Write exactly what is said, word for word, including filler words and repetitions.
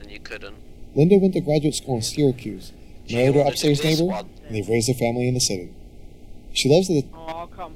And you couldn't. Linda went to graduate school in Syracuse, married her upstairs neighbor, and they've raised a family in the city. She loves the... Oh, come